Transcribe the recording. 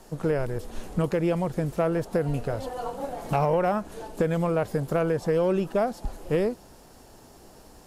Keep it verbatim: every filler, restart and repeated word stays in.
nucleares, no queríamos centrales térmicas. Ahora tenemos las centrales eólicas, ¿eh?